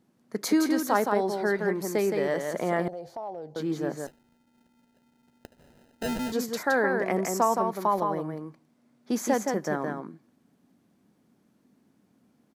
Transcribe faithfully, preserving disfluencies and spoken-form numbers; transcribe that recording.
The two, the two disciples heard him say this, and they followed Jesus. Then Jesus turned and saw them following. He said to them,